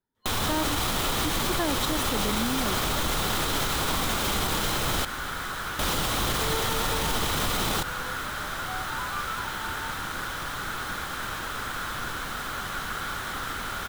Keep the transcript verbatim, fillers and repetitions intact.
Dar discuta aceasta de mine.